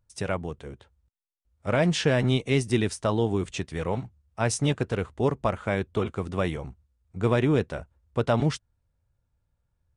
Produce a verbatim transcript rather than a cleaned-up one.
работают. Раньше они ездили в столовую вчетвером, а с некоторых пор порхают только вдвоем. Говорю это, потому что